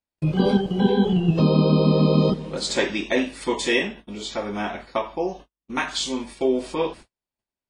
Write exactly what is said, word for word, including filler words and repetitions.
Let's take the eight foot in and just have him out a couple. Maximum four foot.